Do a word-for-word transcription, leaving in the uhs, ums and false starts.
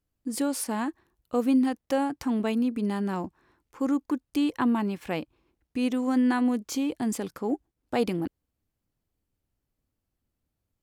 ज'सआ अविन्हट्ट थंबाईनि बिनानाव परुकुट्टी आम्मानिफ्राय पेरूवन्नामुझी ओनसोलखौ बायदोंमोन।